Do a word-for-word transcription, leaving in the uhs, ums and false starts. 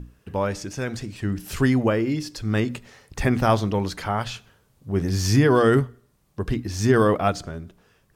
device. It's going to take you through three ways to make ten thousand dollars cash with zero, repeat, zero ad spend.